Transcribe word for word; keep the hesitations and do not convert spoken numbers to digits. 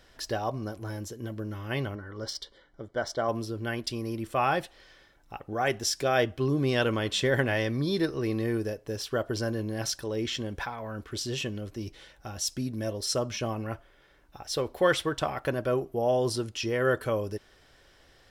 Next album that lands at number nine on our list of best albums of nineteen eighty-five. Uh, Ride the Sky blew me out of my chair, and I immediately knew that this represented an escalation in power and precision of the uh, speed metal subgenre. Uh, so, of course, we're talking about Walls of Jericho. The